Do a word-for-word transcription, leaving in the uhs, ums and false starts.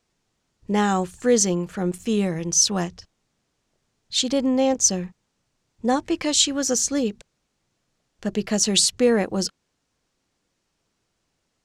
now frizzing from fear and sweat. She didn't answer, not because she was asleep, but because her spirit was